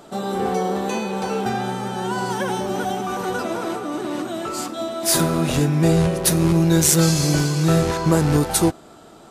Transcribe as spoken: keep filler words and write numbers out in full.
توی میدون زمونه من و تو